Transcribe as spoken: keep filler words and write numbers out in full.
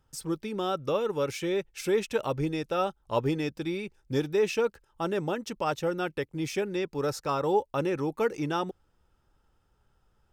સ્મૃતિમાં દર વર્ષે શ્રેષ્ઠ અભિનેતા, અભિનેત્રી, નિર્દેશક અને મંચ પાછળના ટેકનિશિયનને પુરસ્કારો અને રોકડ ઇનામો